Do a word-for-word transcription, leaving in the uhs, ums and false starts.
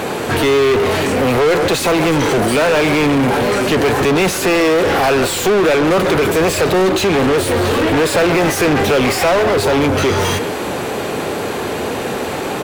que Roberto es alguien popular, alguien que pertenece al sur, al norte, pertenece a todo Chile, no es, no es alguien centralizado, es alguien que